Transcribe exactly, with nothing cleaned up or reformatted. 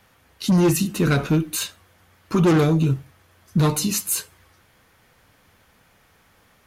Kinésithérapeute, podologue, dentiste.